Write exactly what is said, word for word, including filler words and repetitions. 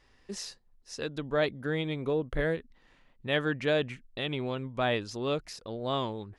said the bright green and gold parrot. "Never judge anyone by his looks alone."